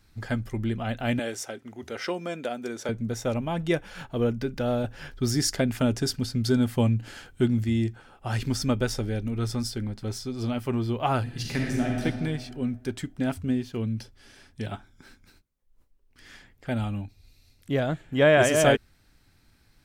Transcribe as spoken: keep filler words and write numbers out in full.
kein Problem. Ein, einer ist halt ein guter Showman, der andere ist halt ein besserer Magier, aber da, da du siehst keinen Fanatismus im Sinne von irgendwie, ah, ich muss immer besser werden oder sonst irgendwas, sondern einfach nur so, ah, ich kenne diesen einen Trick nicht und der Typ nervt mich und ja. Keine Ahnung. Ja, ja, ja. Es ist ja, halt